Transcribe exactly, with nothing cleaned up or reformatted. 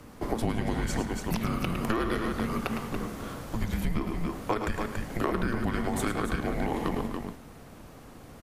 semuanya mau Islam Islam nggak ada intinya nggak adik nggak ada yang boleh maksain adik mau melanggar agama.